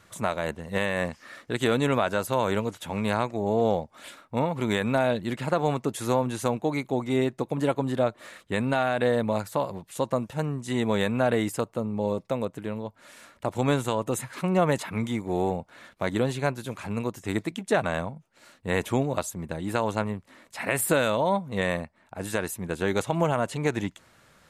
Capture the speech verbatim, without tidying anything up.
나가야 돼. 예. 이렇게 연휴를 맞아서 이런 것도 정리하고, 어? 그리고 옛날 이렇게 하다 보면 또 주섬주섬 꼬깃꼬깃 또 꼼지락꼼지락 옛날에 뭐 써, 썼던 편지 뭐 옛날에 있었던 뭐 어떤 것들 이런 거 다 보면서 또 상념에 잠기고 막 이런 시간도 좀 갖는 것도 되게 뜻깊지 않아요? 예, 좋은 것 같습니다. 이사오삼 님 잘했어요. 예. 아주 잘했습니다. 저희가 선물 하나 챙겨드릴게요.